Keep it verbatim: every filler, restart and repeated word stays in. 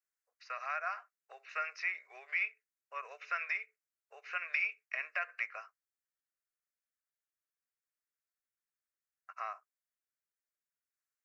सहारा, option C गोबी और option D option D Antarctica. हाँ